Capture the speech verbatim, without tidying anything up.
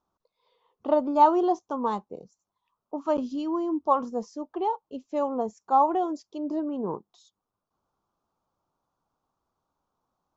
Ratlleu-hi les tomates, afegiu-hi un pols de sucre i feu-les coure uns quinze minuts.